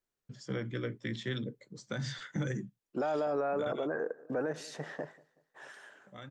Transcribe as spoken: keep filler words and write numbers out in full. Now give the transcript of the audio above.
في رجالك تشيلك استنى. لا لا لا لا، لا، بلا- بلاش.